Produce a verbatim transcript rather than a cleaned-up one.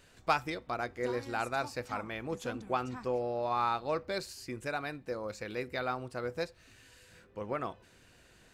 espacio para que el Slardar se farmee mucho. En cuanto a golpes, sinceramente, o ese late que he hablado muchas veces, pues bueno,